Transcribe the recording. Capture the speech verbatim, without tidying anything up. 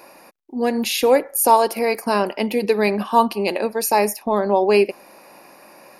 One short, solitary clown entered the ring honking an oversized horn while waving it.